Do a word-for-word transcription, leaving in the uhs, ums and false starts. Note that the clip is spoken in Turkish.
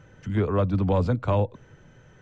Çünkü radyoda bazen kav-